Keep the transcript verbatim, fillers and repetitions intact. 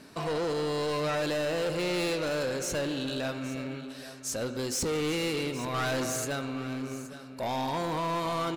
अलैहि वसल्लम सबसे मुअज़्ज़म कौन